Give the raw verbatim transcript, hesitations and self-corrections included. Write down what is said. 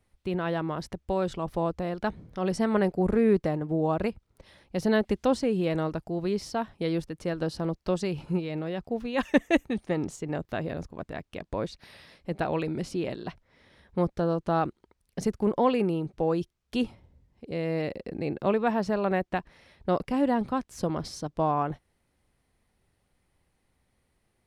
ajamaan sitten pois Lofoteilta, oli semmoinen kuin Ryytenvuori. Ja se näytti tosi hienolta kuvissa, ja just, että sieltä olisi saanut tosi hienoja kuvia. Nyt mennä sinne ottaa hienot kuvat äkkiä pois, että olimme siellä. Mutta tota, sitten kun oli niin poikki, ee, niin oli vähän sellainen, että no käydään katsomassa vaan.